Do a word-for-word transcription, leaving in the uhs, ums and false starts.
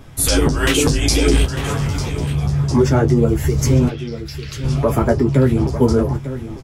I'm gonna try to do like fifteen. But if I got through thirty, I'm gonna pull it off.